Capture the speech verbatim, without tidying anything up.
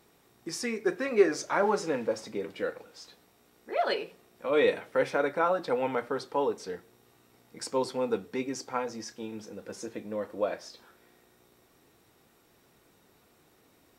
You see, the thing is, I was an investigative journalist. Really? Oh yeah, fresh out of college, I won my first Pulitzer. Exposed one of the biggest Ponzi schemes in the Pacific Northwest.